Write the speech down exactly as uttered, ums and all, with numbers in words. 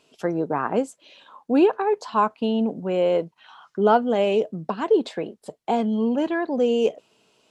for you guys. We are talking with Lovely Body Treats, and literally